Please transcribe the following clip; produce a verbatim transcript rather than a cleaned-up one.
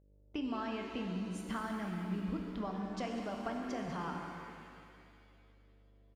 ಮಾಯತಿಂ ಸ್ಥಾನಂ ವಿಭುತ್ವಂ ಚೈವ ಪಂಚಧಾ